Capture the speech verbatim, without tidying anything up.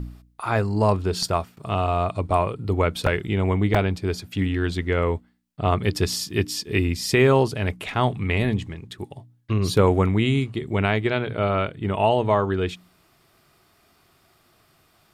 I love this stuff uh, about the website. You know, when we got into this a few years ago, um, it's a it's a sales and account management tool. Mm. So when we get, when I get on, uh, you know, all of our relationships.